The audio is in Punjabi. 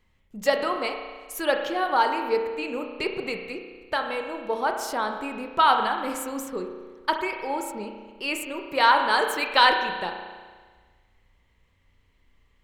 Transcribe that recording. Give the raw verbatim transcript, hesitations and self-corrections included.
ਜਦੋਂ ਮੈਂ ਸੁਰੱਖਿਆ ਵਾਲੇ ਵਿਅਕਤੀ ਨੂੰ ਟਿਪ ਦਿੱਤੀ ਤਾਂ ਮੈਨੂੰ ਬਹੁਤ ਸ਼ਾਂਤੀ ਦੀ ਭਾਵਨਾ ਮਹਿਸੂਸ ਹੋਈ ਅਤੇ ਉਸ ਨੇ ਇਸ ਨੂੰ ਪਿਆਰ ਨਾਲ ਸਵੀਕਾਰ ਕੀਤਾ।